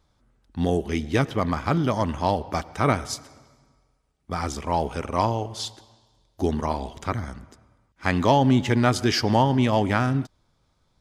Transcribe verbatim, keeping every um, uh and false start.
موقعیت و محل آنها بدتر است و از راه راست گمراه ترند. هنگامی که نزد شما می آیند